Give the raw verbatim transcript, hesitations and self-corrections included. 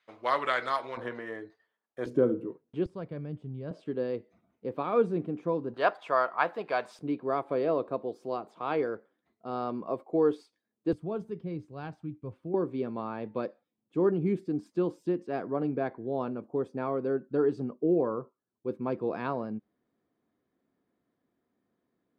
Why would I not want him in instead of Jordan? Just like I mentioned yesterday, if I was in control of the depth chart, I think I'd sneak Raphael a couple slots higher. Um, of course, this was the case last week before V M I, but Jordan Houston still sits at running back one. Of course, now there there is an or with Michael Allen.